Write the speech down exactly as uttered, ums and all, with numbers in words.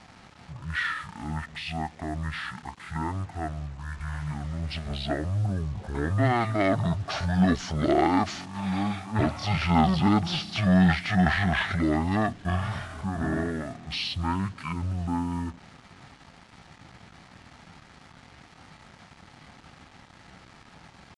ich ehrlich gesagt gar nicht erklären kann, wie die in unsere Sammlung kommen. Einladung Tree of Life hat sich ersetzt durch, durch eine Schlange. Genau, Snake Inlay.